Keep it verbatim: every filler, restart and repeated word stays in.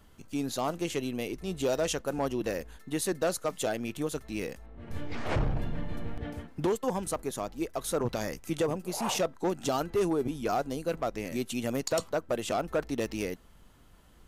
कि इंसान के शरीर में इतनी ज्यादा शक्कर मौजूद है जिससे दस कप चाय मीठी हो सकती है। दोस्तों, हम सबके साथ ये अक्सर होता है कि जब हम किसी शब्द को जानते हुए भी याद नहीं कर पाते हैं, ये चीज हमें तब तक परेशान करती रहती है